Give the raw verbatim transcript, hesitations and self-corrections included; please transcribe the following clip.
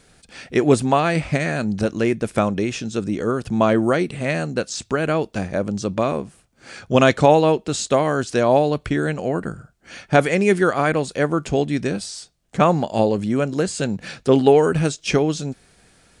It was my hand that laid the foundations of the earth, my right hand that spread out the heavens above. When I call out the stars, they all appear in order. Have any of your idols ever told you this? Come, all of you, and listen. The Lord has chosen